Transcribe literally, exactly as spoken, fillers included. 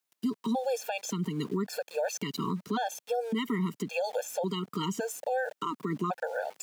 You'll always find something that works with your schedule. Plus, you'll never have to deal with sold-out classes or awkward locker rooms.